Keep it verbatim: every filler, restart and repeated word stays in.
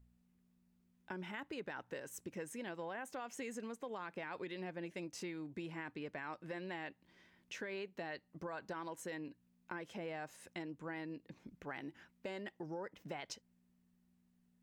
I'm happy about this because, you know, the last offseason was the lockout. We didn't have anything to be happy about. Then that trade that brought Donaldson, I K F, and Bren, Bren, Ben Rortvedt